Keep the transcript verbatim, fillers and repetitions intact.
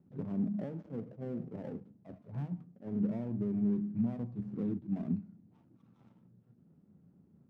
Johan also called out attack on the album with Marty Friedman.